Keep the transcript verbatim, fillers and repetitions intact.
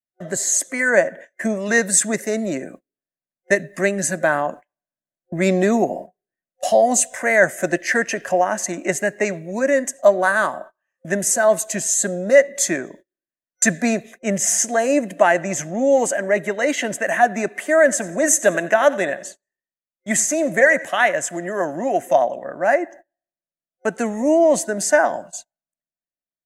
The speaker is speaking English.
the Spirit who lives within you that brings about renewal. Paul's prayer for the church at Colossae is that they wouldn't allow themselves to submit to, to be enslaved by these rules and regulations that had the appearance of wisdom and godliness. You seem very pious when you're a rule follower, right? But the rules themselves